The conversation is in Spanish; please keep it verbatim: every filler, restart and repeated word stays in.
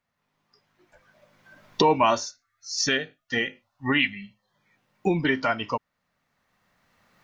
Thomas C. T. Reeve, un británico.